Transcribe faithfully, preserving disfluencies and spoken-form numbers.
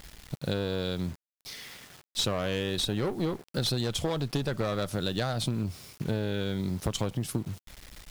Øh, så, øh, så jo, jo. Altså, jeg tror, det er det, der gør i hvert fald, at jeg er sådan øh, fortrøstningsfuld.